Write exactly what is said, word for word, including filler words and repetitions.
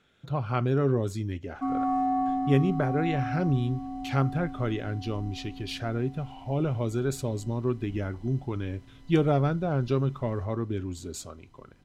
تا همه را راضی نگه دارم. یعنی برای همین کمتر کاری انجام میشه که شرایط حال حاضر سازمان رو دگرگون کنه یا روند انجام کارها رو به روز رسانی کنه.